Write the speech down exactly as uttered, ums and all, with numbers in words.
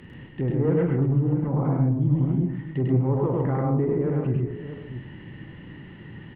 Der Lehrstuhl sucht noch einen Hiwi, der die Hausaufgaben beerdigt.